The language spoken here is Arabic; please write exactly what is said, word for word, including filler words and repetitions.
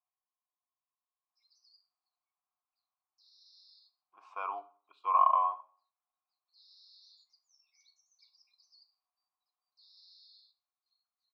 الصاروخ بسرعة.